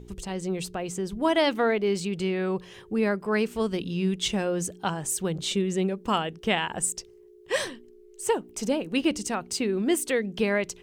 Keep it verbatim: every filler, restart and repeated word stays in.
baptizing your spices, whatever it is you do, we are grateful that you chose us when choosing a podcast. So today we get to talk to Mister Garrett